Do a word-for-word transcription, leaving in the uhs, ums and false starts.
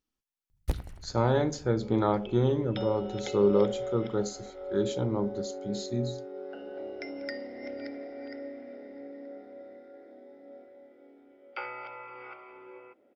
Science has been arguing about the zoological classification of the species.